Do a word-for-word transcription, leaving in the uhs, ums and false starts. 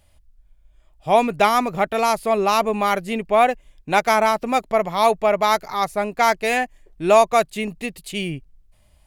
हम दाम घटलासँ लाभ मार्जिन पर नकारात्मक प्रभाव पड़बाक आशंकाकेँ लय कऽ चिन्तित छी।